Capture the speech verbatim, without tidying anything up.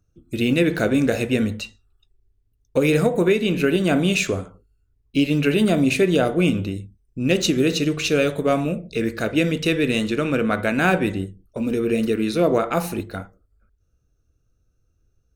riine ebika bingahe by'emiti. Oireho kuba irindiro ry'enyamaishwa, irindiro ry'enyamaishwa rya Bwindi n'ekibira ekirikukirayo kubamu ebika by'emiti ebirengire omuri magana abiri omuri burengero izooba bwa Afrika.